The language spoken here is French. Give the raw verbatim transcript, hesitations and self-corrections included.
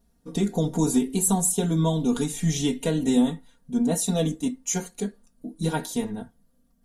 Composée essentiellement de réfugiés chaldéens de nationalité turque ou irakienne.